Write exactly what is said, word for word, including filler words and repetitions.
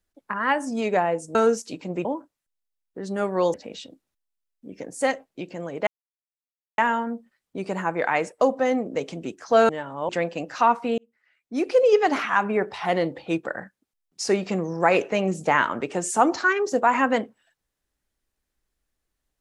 As you guys know, you can be, there's no rule meditation. You can sit, you can lay down, you can have your eyes open, they can be closed, no, drinking coffee. You can even have your pen and paper so you can write things down, because sometimes if I haven't